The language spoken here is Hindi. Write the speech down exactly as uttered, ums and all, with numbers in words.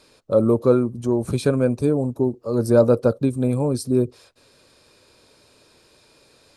लोकल जो फिशरमैन थे उनको अगर ज़्यादा तकलीफ नहीं हो, इसलिए